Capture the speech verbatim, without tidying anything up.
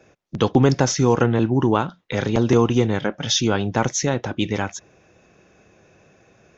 Dokumentazio horren helburua herrialde horien errepresioa indartzea eta bideratzea.